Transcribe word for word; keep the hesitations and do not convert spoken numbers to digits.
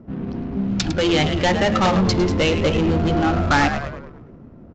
But yeah, he got that call on Tuesday that he was leaving on Friday.